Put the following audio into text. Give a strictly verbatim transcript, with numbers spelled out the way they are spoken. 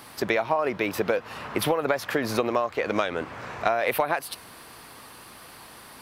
to be a Harley beater, but it's one of the best cruisers on the market at the moment. Uh, if I had to